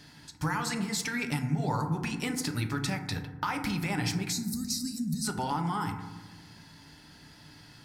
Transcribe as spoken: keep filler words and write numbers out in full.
Browsing history and more will be instantly protected. IPVanish makes you virtually invisible online.